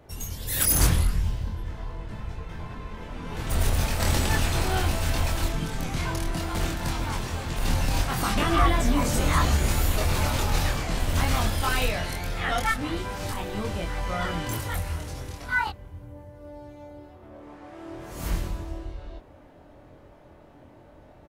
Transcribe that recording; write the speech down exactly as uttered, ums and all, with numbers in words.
Apagando las luces. I'm on fire. Touch me and you'll get burned.